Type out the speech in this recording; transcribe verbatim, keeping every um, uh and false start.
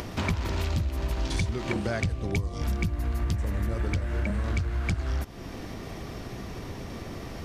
Just looking back at the world from another level.